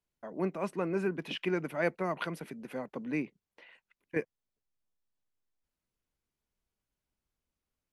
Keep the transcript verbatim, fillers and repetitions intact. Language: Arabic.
وانت اصلا نازل بتشكيله دفاعيه بتلعب خمسه في الدفاع، طب ليه؟ ف-